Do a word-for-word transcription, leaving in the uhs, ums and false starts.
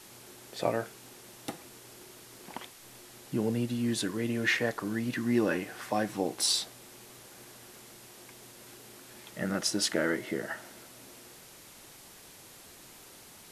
solder. You will need to use a Radio Shack reed relay, five volts. And that's this guy right here.